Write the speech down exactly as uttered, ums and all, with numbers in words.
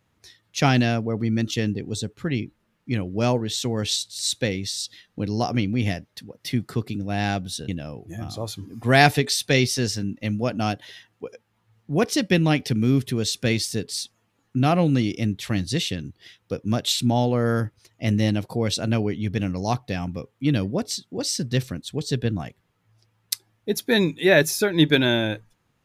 China, where we mentioned it was a pretty, you know, well-resourced space with a lot. I mean, we had what, two cooking labs, you know, yeah, it's um, awesome. graphic spaces and, and whatnot. What's it been like to move to a space that's not only in transition, but much smaller? And then, of course, I know you've been in a lockdown, but, you know, what's what's the difference? What's it been like? It's been, yeah, it's certainly been a,